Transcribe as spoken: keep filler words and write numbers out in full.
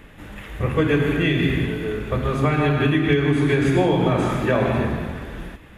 Проходят дни под названием «Великое русское слово» у нас в Ялте.